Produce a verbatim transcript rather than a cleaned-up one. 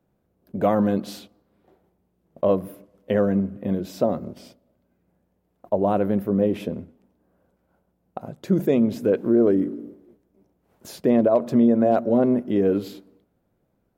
garments of Aaron and his sons. A lot of information. Uh, two things that really stand out to me in that. One is